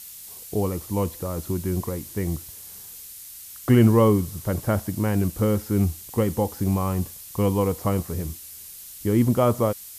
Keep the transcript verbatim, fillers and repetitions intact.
all ex-Lodge guys who are doing great things. Glyn Rhodes, a fantastic man in person, great boxing mind, got a lot of time for him. You know, even guys like